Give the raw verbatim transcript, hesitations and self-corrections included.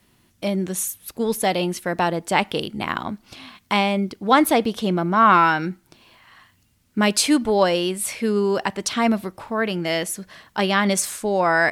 in the school settings for about a decade now. And once I became a mom, my two boys, who at the time of recording this, Ayan is four